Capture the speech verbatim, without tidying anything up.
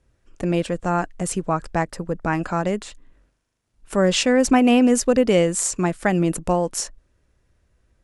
the Major thought as he walked back to Woodbine Cottage. For as sure as my name is what it is, my friend means a bolt.